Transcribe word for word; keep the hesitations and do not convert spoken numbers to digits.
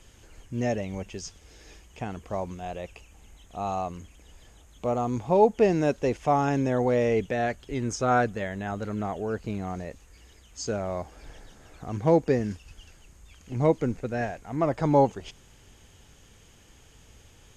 netting, which is kind of problematic. Um, but I'm hoping that they find their way back inside there now that I'm not working on it. So I'm hoping, I'm hoping for that. I'm gonna come over here.